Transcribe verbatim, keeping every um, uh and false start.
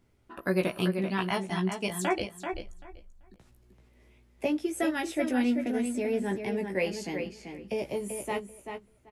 or go to anchor dot f m to get started. Thank you so much for joining for this series on immigration. It is such